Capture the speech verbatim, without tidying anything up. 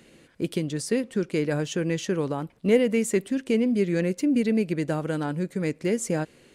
İkincisi, Türkiye ile haşır neşir olan, neredeyse Türkiye'nin bir yönetim birimi gibi davranan hükümetle siyasi